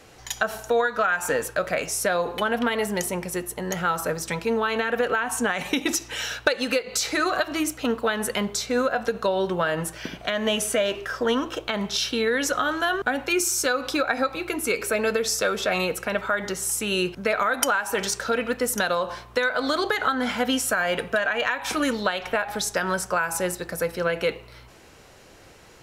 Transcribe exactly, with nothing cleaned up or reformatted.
Of four glasses. Okay, so one of mine is missing because it's in the house. I was drinking wine out of it last night. But you get two of these pink ones and two of the gold ones, and they say clink and cheers on them. Aren't these so cute? I hope you can see it because I know they're so shiny. It's kind of hard to see. They are glass. They're just coated with this metal. They're a little bit on the heavy side, but I actually like that for stemless glasses because I feel like it